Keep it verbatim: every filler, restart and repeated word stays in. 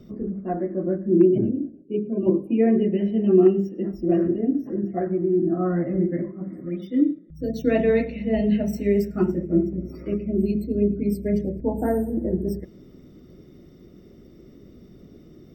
to the fabric of our community. They promote fear and division amongst its residents in targeting our immigrant population. Such rhetoric can have serious consequences. It can lead to increased racial profiling and discrimination.